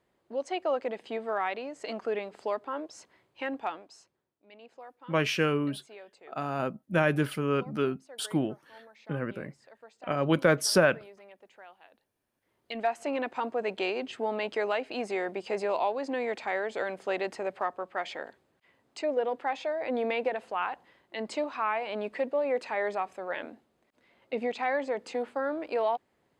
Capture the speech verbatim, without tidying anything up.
We'll take a look at a few varieties, including floor pumps, hand pumps, mini floor pumps, my shows uh, that I did for the, the school and everything. Uh, with that said, investing in a pump with a gauge will make your life easier because you'll always know your tires are inflated to the proper pressure. Too little pressure and you may get a flat, and too high and you could blow your tires off the rim. If your tires are too firm, you'll